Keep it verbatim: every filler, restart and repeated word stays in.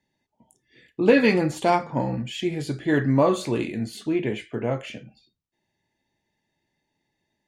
Living in Stockholm, she has appeared mostly in Swedish productions.